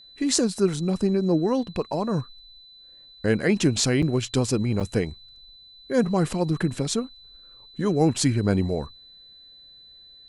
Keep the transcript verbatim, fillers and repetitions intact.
He says there's nothing in the world but honor. An ancient saying which doesn't mean a thing. And my father confessor? You won't see him anymore.